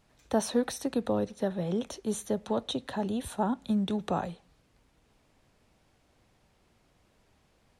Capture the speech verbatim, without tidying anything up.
Das höchste Gebäude der Welt ist der Burj Khalifa in Dubai.